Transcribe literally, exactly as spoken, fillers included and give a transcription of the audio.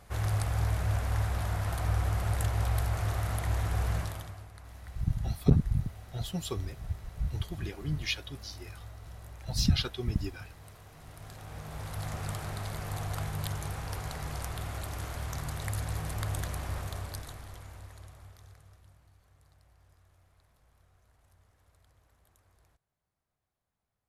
Enfin, en son sommet, on trouve les ruines du château d'Hyères, ancien château médiéval.